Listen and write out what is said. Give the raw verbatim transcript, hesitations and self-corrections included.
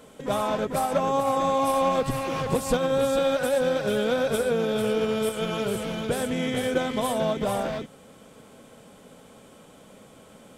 در برات حسین بمیر مادر.